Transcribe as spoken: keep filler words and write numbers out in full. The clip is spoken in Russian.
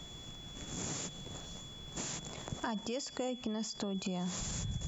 одесская киностудия